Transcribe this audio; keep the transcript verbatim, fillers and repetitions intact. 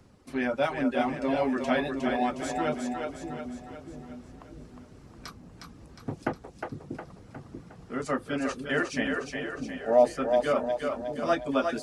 If we have that one down, don't over tighten it, we don't want the strips. There's our finished air chamber. We're all set to go. I like to let this